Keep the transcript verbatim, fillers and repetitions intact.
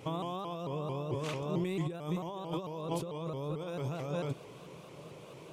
میگم